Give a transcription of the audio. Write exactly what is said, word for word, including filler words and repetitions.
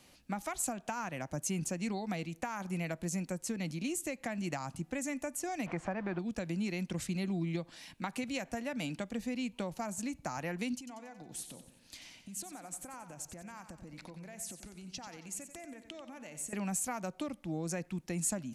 Ma far saltare la pazienza di Roma i ritardi nella presentazione di liste e candidati, presentazione che sarebbe dovuta avvenire entro fine luglio, ma che via tagliamento ha preferito far slittare al ventinove agosto. Insomma, la strada spianata per il congresso provinciale di settembre torna ad essere una strada tortuosa e tutta in salita.